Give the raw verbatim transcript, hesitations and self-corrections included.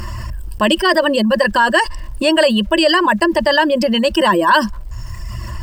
படிக்காதவன் என்பதற்காக எங்களை இப்படியெல்லாம் மட்டம் தட்டலாம் என்று நினைக்கிறாயா?